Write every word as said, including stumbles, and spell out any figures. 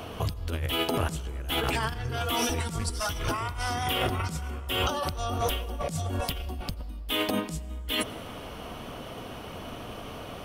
otto e passerà.